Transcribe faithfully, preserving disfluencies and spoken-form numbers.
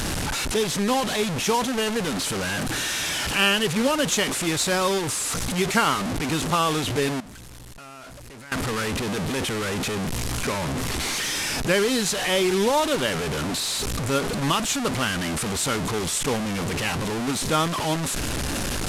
There's not a jot of evidence for that. And if you want to check for yourself, you can't, because Parler's been uh, evaporated, obliterated, gone. There is a lot of evidence that much of the planning for the so-called storming of the Capitol was done on